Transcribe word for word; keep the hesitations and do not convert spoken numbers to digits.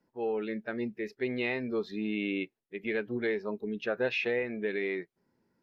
lentamente spegnendosi, le tirature sono cominciate a scendere,